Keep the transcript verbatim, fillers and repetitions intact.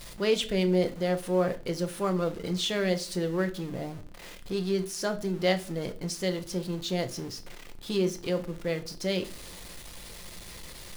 Wage payment, therefore, is a form of insurance to the working man. He gets something definite instead of taking chances he is ill prepared to take.